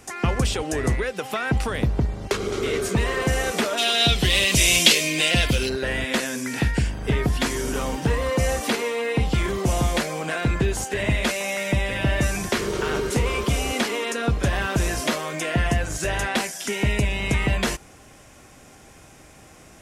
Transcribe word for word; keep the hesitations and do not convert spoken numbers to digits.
I wish I would have read the fine print. It's never ending in Neverland. If you don't live here, you won't understand. I'm taking it about as long as I can.